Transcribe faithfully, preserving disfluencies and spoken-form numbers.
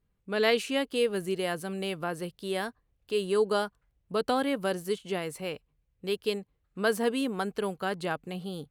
Malaysia کے وزیر اعظم نے واضح کیا کہ یوگا بطور ورزش جائز ہے لیکن مذہبی منتروں کا جاپ نہیں۔